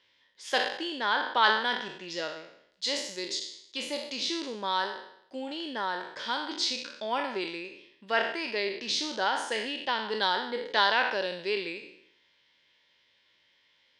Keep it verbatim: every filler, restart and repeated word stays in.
ਸਖਤੀ ਨਾਲ ਪਾਲਣਾ ਕੀਤੀ ਜਾਵੇ, ਜਿਸ ਵਿੱਚ ਕਿਸੇ ਟਿਸ਼ੂ ਰੁਮਾਲ ਕੂਹਣੀ ਨਾਲ ਖੰਘ ਛਿੱਕ ਆਉਣ ਵੇਲੇ ਵਰਤੇ ਗਏ ਟਿਸ਼ੂ ਦਾ ਸਹੀ ਢੰਗ ਨਾਲ ਨਿਪਟਾਰਾ ਕਰਨ ਵੇਲੇ